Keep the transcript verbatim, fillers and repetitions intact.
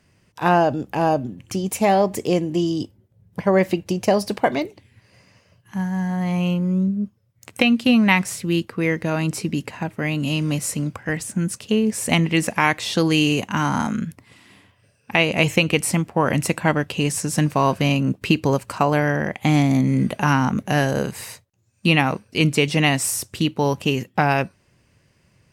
um, um, detailed in the horrific details department? I'm thinking next week we're going to be covering a missing persons case, and it is actually, um, I, I think it's important to cover cases involving people of color and um, of, you know, indigenous people, case, uh,